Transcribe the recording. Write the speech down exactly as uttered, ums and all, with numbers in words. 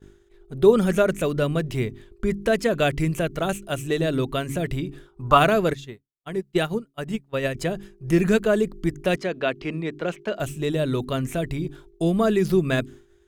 दोन हजार चौदा मध्ये पित्ताच्या गाठींचा त्रास असलेल्या लोकांसाठी बारा वर्षे आणि त्याहून अधिक वयाच्या दीर्घकालिक पित्ताच्या गाठींनी त्रस्त असलेल्या लोकांसाठी ओमालिझुमॅब